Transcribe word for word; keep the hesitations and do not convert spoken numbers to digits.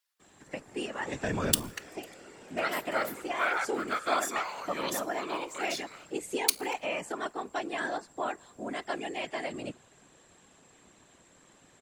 efectivas. De la creencia es uniforme, como el logo del ministerio, y siempre eh, son acompañados por una camioneta del ministerio.